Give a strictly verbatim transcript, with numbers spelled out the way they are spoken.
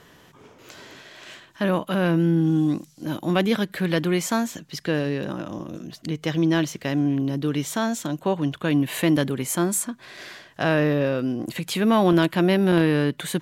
Alors, euh, on va dire que l'adolescence, puisque euh, les terminales, c'est quand même une adolescence encore, ou en tout cas une fin d'adolescence. Euh, effectivement, on a quand même euh, tout ce